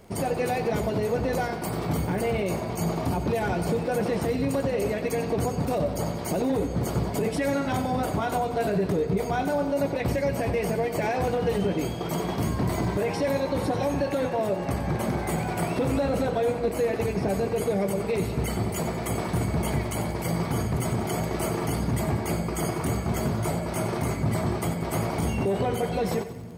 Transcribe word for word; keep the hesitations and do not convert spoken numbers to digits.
केलाय ग्रामदैवतेला आणि आपल्या सुंदर अशा शैलीमध्ये या ठिकाणी तो पंख हलवून प्रेक्षकांना नाम मानवंदना देतोय. ही मानवंदना प्रेक्षकांसाठी सर्वांनी टाळ्या वाजवून त्याच्यासाठी प्रेक्षकांना तो सलाम देतोय. मग सुंदर असं मयूर नृत्य या ठिकाणी सादर करतोय हा मंगेश. कोकण म्हटलं शिव